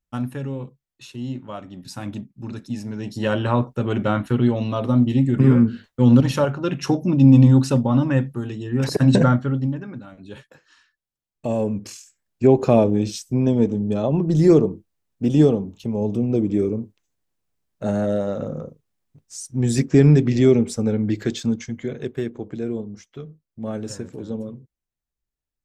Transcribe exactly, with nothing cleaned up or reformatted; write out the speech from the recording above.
Benfero şeyi var gibi, sanki buradaki İzmir'deki yerli halk da böyle Benfero'yu onlardan biri görüyor. Hmm. Ve onların şarkıları çok mu dinleniyor yoksa bana mı hep böyle geliyor? Sen hiç Benfero dinledin mi daha önce? Am, pf, yok abi hiç dinlemedim ya ama biliyorum. Biliyorum kim olduğunu da biliyorum. Ee, s- müziklerini de biliyorum sanırım birkaçını çünkü epey popüler olmuştu. Maalesef Evet, o evet. zaman